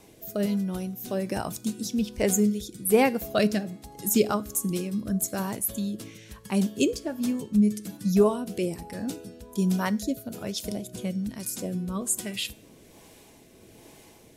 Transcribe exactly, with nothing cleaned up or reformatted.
vollen neuen Folge, auf die ich mich persönlich sehr gefreut habe, sie aufzunehmen. Und zwar ist die ein Interview mit Jor Berge, den manche von euch vielleicht kennen als der Maustasch